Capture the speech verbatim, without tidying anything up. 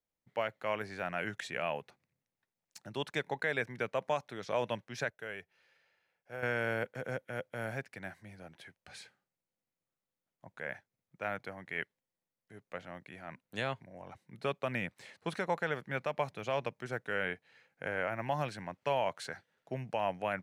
paikkaa oli sisällä yksi auto. Tutkijat kokeilivat, mitä tapahtui, jos auton pysäköi. Öö, öö, öö, hetkinen, mihin tämä nyt hyppäsi? Okei, tämä nyt johonkin hyppäsi johonkin ihan Joo. muualle. Totta niin. Tutkijat kokeilivat, mitä tapahtui, jos auto pysäköi öö, aina mahdollisimman taakse, kumpaan vain